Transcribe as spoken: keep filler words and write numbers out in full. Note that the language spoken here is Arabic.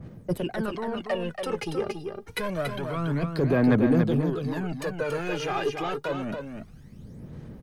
الأنظمة التركية. كان أردوغان أكد أن بلاده لن تتراجع إطلاقا